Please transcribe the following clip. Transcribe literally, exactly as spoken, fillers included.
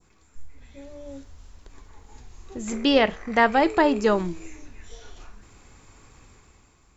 сбер давай пойдем